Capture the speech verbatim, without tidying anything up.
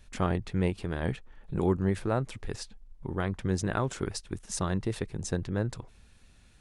tried to make him out an ordinary philanthropist, or ranked him as an altruist with the scientific and sentimental.